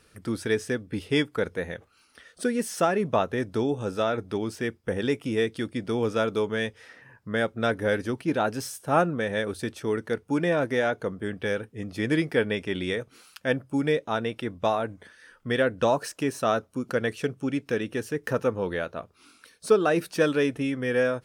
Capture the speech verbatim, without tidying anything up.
दूसरे से बिहेव करते हैं। सो so, ये सारी बातें दो हज़ार दो से पहले की है, क्योंकि दो हज़ार दो में मैं अपना घर जो कि राजस्थान में है उसे छोड़कर पुणे आ गया कंप्यूटर इंजीनियरिंग करने के लिए। एंड पुणे आने के बाद मेरा डॉग्स के साथ कनेक्शन पूरी तरीके से ख़त्म हो गया था। सो so, लाइफ चल रही थी, मेरा